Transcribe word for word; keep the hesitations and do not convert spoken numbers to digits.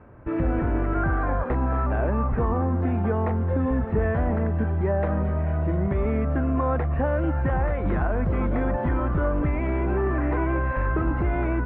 แต่คงจะยอมทุ่มเททุกอย่างที่มีจนหมดทั้งใจอยากจะหยุดอยู่ตรงนี้